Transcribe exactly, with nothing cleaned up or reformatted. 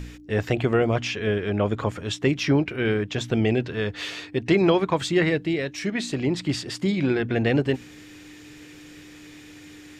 Uh, thank you very much, uh, Novikov. Uh, stay tuned uh, just a minute. Uh, det Novikov siger her, det er typisk Zelinskis stil, blandt andet den